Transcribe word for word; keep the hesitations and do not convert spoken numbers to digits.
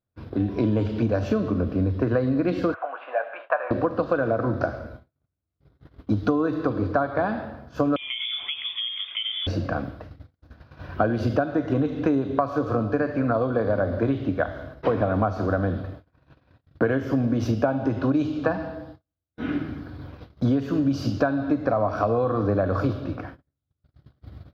el, el, la inspiración que uno tiene. Este es la ingreso, es como si la pista del aeropuerto fuera la ruta. Y todo esto que está acá son los visitantes. Al visitante que en este paso de frontera tiene una doble característica, puede ganar más seguramente, pero es un visitante turista y es un visitante trabajador de la logística.